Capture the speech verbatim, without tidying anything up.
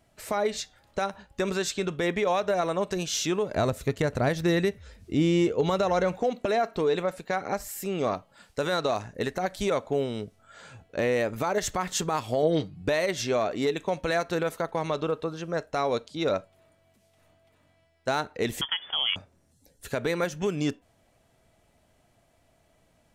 faz, tá? Temos a skin do Baby Yoda, ela não tem estilo, ela fica aqui atrás dele. E o Mandalorian completo, ele vai ficar assim, ó. Tá vendo, ó? Ele tá aqui, ó, com é, várias partes marrom, bege, ó. E ele completo, ele vai ficar com a armadura toda de metal aqui, ó. Tá? Ele fica, fica bem mais bonito.